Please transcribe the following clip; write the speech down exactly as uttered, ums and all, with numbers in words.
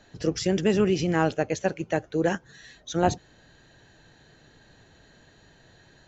Les construccions més originals d'aquesta arquitectura són les